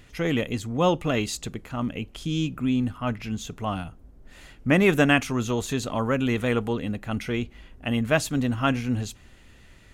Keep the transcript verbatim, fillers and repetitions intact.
Australia is well placed to become a key green hydrogen supplier. Many of the natural resources are readily available in the country, and investment in hydrogen has